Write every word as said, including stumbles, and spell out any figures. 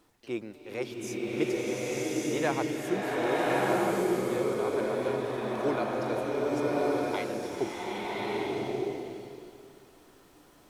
gegen rechts mit. Jeder hat fünf Würfe nacheinander pro Lappen treffen. Das ist einen Punkt.